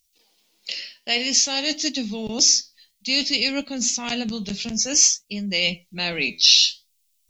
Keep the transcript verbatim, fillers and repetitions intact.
They decided to divorce due to irreconcilable differences in their marriage.